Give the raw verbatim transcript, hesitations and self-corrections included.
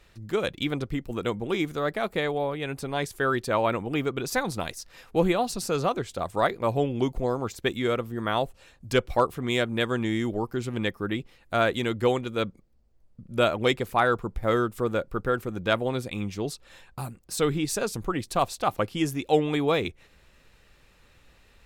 good. Even to people that don't believe, they're like, okay, well, you know, it's a nice fairy tale. I don't believe it, but it sounds nice. Well, he also says other stuff, right? The whole lukewarm or spit you out of your mouth. Depart from me, I've never knew you, workers of iniquity. Uh, you know, go into the the lake of fire prepared for the prepared for the devil and his angels. Um, so he says some pretty tough stuff. Like, he is the only way.